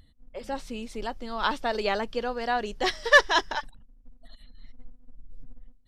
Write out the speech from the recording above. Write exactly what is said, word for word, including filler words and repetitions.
Esa sí, sí la tengo. Hasta ya la quiero ver ahorita.